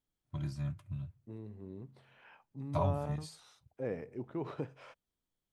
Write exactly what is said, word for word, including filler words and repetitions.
por exemplo, né? Uhum. Talvez. Mas, é, o que eu,